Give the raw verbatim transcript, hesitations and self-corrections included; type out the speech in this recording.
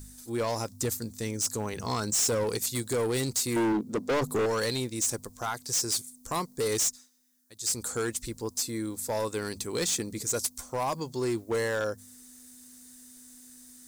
we all have different things going on. So if you go into the book or any of these type of practices prompt-based, I just encourage people to follow their intuition, because that's probably where